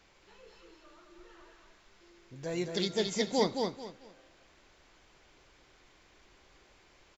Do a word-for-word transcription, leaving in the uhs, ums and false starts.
дают тридцать секунд